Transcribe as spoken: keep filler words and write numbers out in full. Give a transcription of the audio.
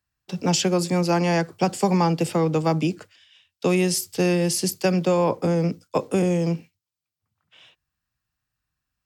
nasze rozwiązania jak platforma antyfraudowa B I K. To jest system do